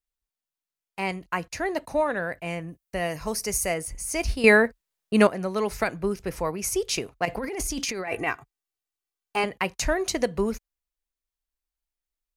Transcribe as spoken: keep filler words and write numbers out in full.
And I turn the corner and the hostess says, sit here, you know, in the little front booth before we seat you. Like, we're going to seat you right now. And I turn to the booth